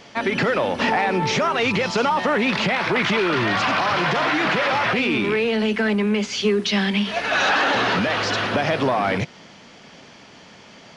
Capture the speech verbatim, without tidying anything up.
Happy Colonel, and Johnny gets an offer he can't refuse on W K R P. I'm really going to miss you, Johnny. Next, the headline.